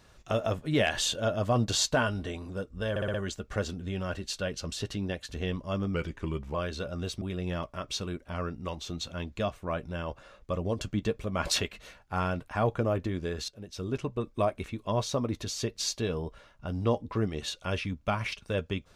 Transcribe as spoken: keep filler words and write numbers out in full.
of yes, of understanding that there is the President of the United States. I'm sitting next to him. I'm a medical advisor, and this wheeling out absolute arrant nonsense and guff right now. But I want to be diplomatic, and how can I do this? And it's a little bit like if you ask somebody to sit still and not grimace as you bashed their big